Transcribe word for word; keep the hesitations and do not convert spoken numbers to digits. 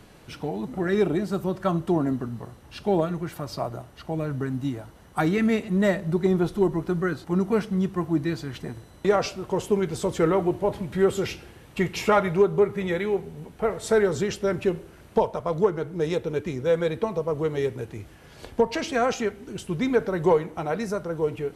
Shkollë, kur e i rrinë se thot kam turnin për të bërë. Shkolla nuk është fasada, shkolla është brendia. A jemi ne duke investuar për këtë brez, por nuk është një përkujdesë e shtetit. Jashtë kostumit të sociologut, po të më pyesësh që çfarë i duhet bërë këtij njeriu, për seriozisht them që po, ta paguaj me, me jetën e tij dhe e meriton ta paguaj me jetën e tij. Por çështja është që studimet tregojnë, analizat tregojnë që